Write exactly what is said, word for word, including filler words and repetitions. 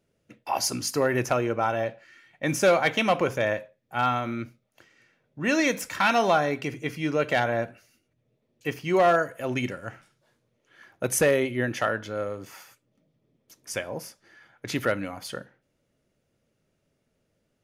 awesome story to tell you about it. And so I came up with it. Um, really, it's kind of like if, if you look at it, if you are a leader, let's say you're in charge of sales, a chief revenue officer.